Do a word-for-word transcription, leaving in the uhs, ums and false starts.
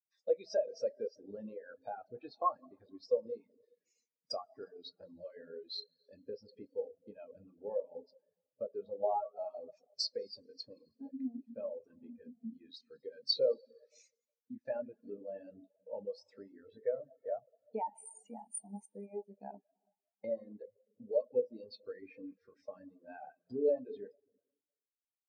like you said, it's like this linear path, which is fine because we still need doctors and lawyers and business people, you know, in the world. But there's a lot of space in between that can be filled and be good, used for good. So you founded Blueland almost three years ago, yeah? Yes, yes, almost three years ago. And what was the inspiration for finding that? Blueland is your